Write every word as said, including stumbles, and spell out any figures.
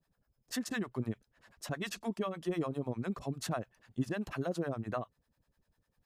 칠칠육구 님, 자기 식구 껴안기에 여념없는 검찰, 이젠 달라져야 합니다.